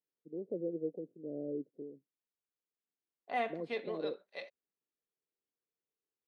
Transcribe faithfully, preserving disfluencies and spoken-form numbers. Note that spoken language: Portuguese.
Vão fazendo, vão continuar e, tipo... É, porque... Mas, cara, não, eu, é...